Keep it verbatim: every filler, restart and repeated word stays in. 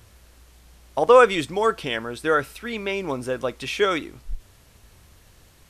Although I've used more cameras, there are three main ones I'd like to show you.